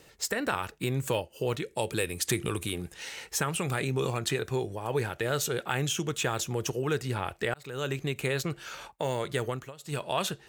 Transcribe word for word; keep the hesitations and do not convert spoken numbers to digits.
standard inden for hurtig opladningsteknologien. Samsung har en måde at håndtere det på. Huawei har deres egen supercharge, Motorola de har deres lader liggende i kassen, og ja, OnePlus de har også